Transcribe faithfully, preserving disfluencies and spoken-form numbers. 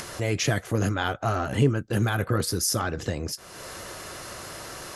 A check for the hemat- uh, hematocrosis side of things.